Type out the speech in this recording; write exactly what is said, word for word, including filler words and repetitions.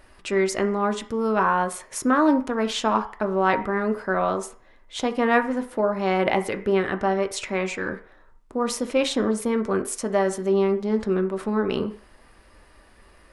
features and large blue eyes, smiling through a shock of light brown curls, shaken over the forehead as it bent above its treasure, bore sufficient resemblance to those of the young gentleman before me.